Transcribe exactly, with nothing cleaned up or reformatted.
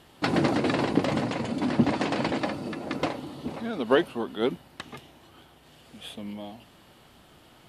Yeah, the brakes work good. Some uh,